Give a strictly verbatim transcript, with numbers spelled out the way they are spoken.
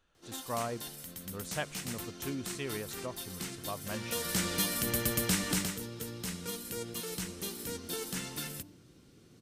described in the reception of the two serious documents above mentioned.